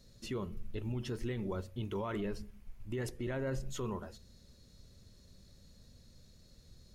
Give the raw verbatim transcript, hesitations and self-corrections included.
en muchas lenguas indo-arias de aspiradas sonoras.